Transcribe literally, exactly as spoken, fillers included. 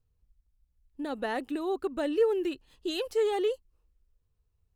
నా బ్యాగ్లో ఒక బల్లి ఉంది. ఏం చెయ్యాలి?